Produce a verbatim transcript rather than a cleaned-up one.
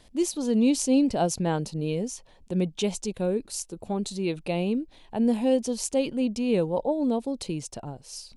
This was a new scene to us mountaineers. The majestic oaks, the quantity of game, and the herds of stately deer were all novelties to us.